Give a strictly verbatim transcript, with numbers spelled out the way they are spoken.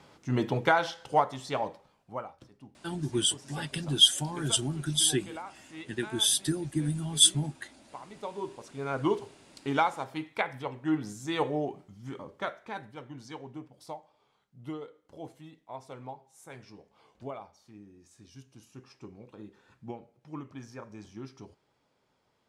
Tu mets ton cache, trois, tu sirotes. Voilà, c'est tout. The ground was blackened as far as one could see, and it was still giving off smoke. Parmi tant d'autres, parce qu'il y en a d'autres. Et là, ça fait quatre virgule zéro deux pour cent de profit en seulement cinq jours. Voilà, c'est juste ce que je te montre. Et bon, pour le plaisir des yeux, je te